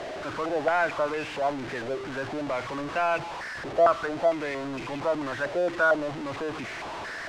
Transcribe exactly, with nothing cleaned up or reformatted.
mejor de edad, tal vez alguien que recién va a comenzar, estaba pensando en comprarme una raqueta, no, no sé si